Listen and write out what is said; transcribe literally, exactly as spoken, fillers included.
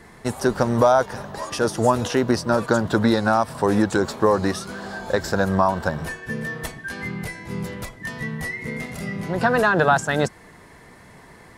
Need to come back. Just one trip is not going to be enough for you to explore this excellent mountain. I mean, coming down to Las Leñas,